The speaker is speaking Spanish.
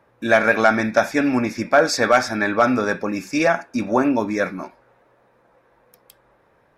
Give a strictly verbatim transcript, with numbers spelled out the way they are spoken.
La reglamentación municipal se basa en el bando de policía y buen gobierno.